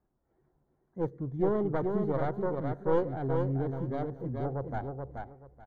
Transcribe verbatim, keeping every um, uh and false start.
Estudió el bachillerato y fue a la Universidad de Bogotá.